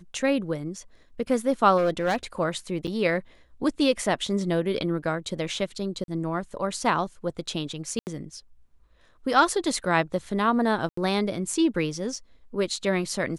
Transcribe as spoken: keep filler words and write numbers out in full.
trade winds because they follow a direct course through the year, with the exceptions noted in regard to their shifting to the north or south with the changing seasons. We also described the phenomena of land and sea breezes, which during certain